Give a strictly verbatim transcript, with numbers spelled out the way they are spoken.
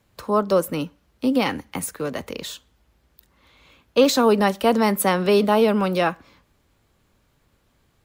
Hordozni. Igen, ez küldetés. És ahogy nagy kedvencem Wayne Dyer mondja,